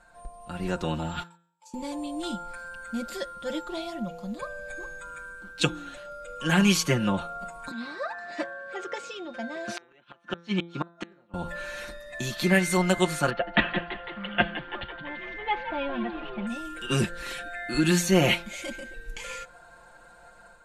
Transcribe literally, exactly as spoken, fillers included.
ありがとうな。ちなみに熱どれくらいあるのかな？ちょ、何してんの？恥ずかしいのかな？恥ずかしいに決まってるだろ。いきなりそんなことされた。ますますようになってきたね。う、うるせえ。